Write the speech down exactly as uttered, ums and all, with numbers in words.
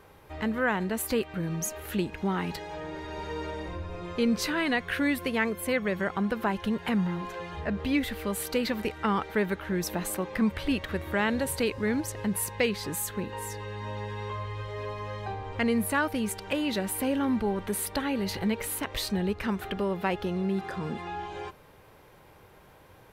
and veranda staterooms fleet-wide. In China, cruise the Yangtze River on the Viking Emerald, a beautiful state-of-the-art river cruise vessel complete with veranda staterooms and spacious suites. And in Southeast Asia, sail on board the stylish and exceptionally comfortable Viking Mekong.